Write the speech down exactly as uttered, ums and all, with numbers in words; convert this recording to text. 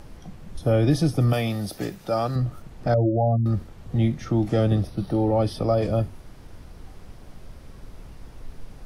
So this is the mains bit done. L one neutral going into the door isolator.